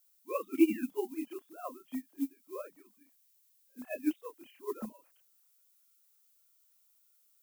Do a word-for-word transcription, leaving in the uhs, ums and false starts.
Well, the Keaton told me just now that she's seen it quite guilty, and had yourself assured I'm of it.